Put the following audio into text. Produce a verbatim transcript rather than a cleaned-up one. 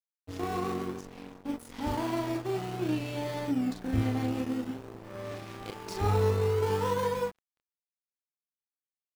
It's heavy and gray. It tumbles